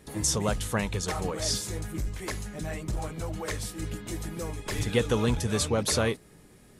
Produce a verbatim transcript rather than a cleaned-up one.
and select Frank as a voice. To get the link to this website,